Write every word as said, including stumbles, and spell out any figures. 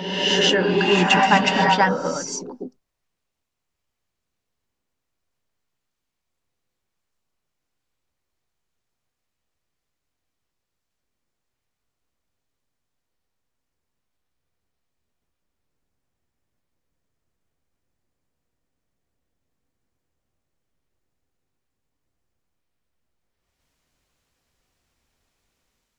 就是可以只穿衬衫和西裤。